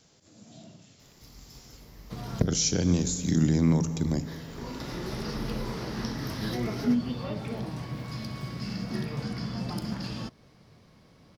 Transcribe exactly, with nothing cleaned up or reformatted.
Прощание с Юлией Норкиной.